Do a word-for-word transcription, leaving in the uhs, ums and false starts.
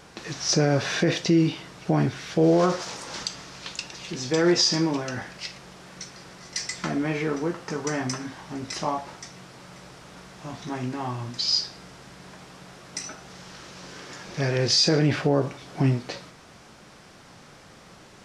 It's uh, fifty point four. It's very similar. If I measure with the rim on top of my knobs, that is seventy-four point